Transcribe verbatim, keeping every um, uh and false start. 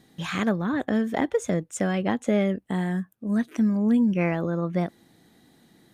we had a lot of episodes, so I got to, uh, let them linger a little bit.